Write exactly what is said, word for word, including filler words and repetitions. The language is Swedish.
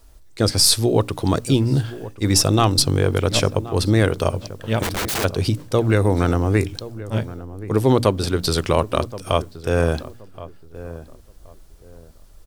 ganska svårt att komma in i vissa namn som vi har velat köpa på oss mer utav. Ja. Det är lätt att hitta obligationer när man vill. Nej. Och då får man ta beslutet såklart att, att eh,